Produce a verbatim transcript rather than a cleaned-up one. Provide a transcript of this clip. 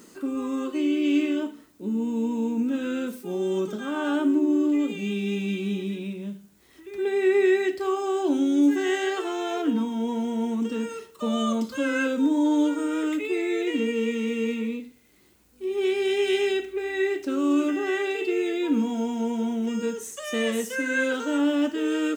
courir ou me faudra mourir. Plutôt on verra l'onde contre mon reculé, et plutôt l'œil du monde cessera de